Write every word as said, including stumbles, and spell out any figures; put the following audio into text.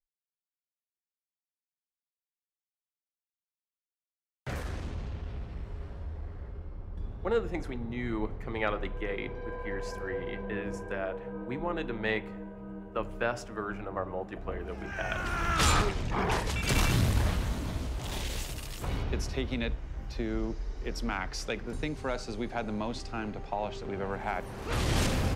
One of the things we knew coming out of the gate with Gears three is that we wanted to make the best version of our multiplayer that we had. It's taking it to its max. Like, the thing for us is we've had the most time to polish that we've ever had.